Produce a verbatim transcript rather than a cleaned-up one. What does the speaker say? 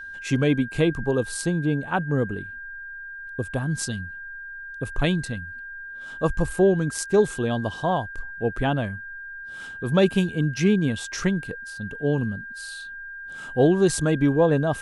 She may be capable of singing admirably, of dancing, of painting, of performing skillfully on the harp or piano, of making ingenious trinkets and ornaments. All this may be well enough